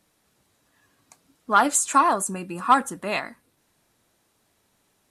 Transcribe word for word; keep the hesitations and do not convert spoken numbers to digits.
Life's trials may be hard to bear.